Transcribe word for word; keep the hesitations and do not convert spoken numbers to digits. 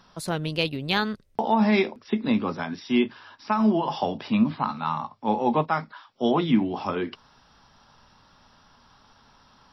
上面嘅原因。我喺悉尼嗰陣時生活好平凡啊，我我覺得我要去。